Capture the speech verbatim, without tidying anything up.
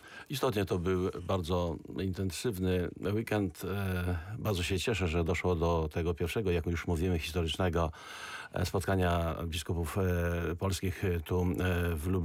Istotnie to był bardzo intensywny weekend. Bardzo się cieszę, że doszło do tego pierwszego, jak już mówimy, historycznego spotkania biskupów polskich tu w Lublinie.